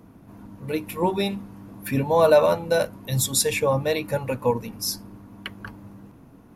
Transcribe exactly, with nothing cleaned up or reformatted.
Rick Rubin firmó a la banda en su sello American Recordings.